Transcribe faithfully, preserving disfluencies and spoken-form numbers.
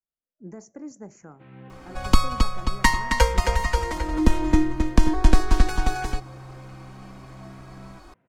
Després d'això, el castell va tenir en mans diversos.